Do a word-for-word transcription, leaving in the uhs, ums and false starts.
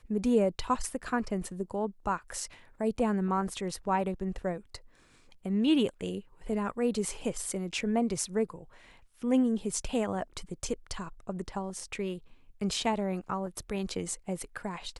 Medea tossed the contents of the gold box right down the monster's wide-open throat. Immediately, with an outrageous hiss and a tremendous wriggle, flinging his tail up to the tip-top of the tallest tree and shattering all its branches as it crashed